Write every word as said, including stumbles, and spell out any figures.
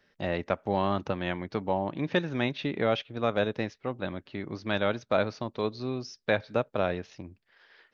É, Itapuã também é muito bom. Infelizmente, eu acho que Vila Velha tem esse problema, que os melhores bairros são todos os perto da praia, assim.